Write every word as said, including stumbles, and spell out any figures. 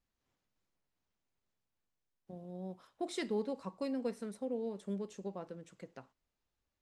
어, 혹시 너도 갖고 있는 거 있으면 서로 정보 주고받으면 좋겠다.